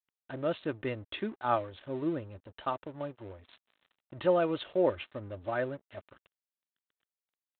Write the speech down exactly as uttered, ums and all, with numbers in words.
I must have been two hours hallooing at the top of my voice until I was hoarse from the violent effort.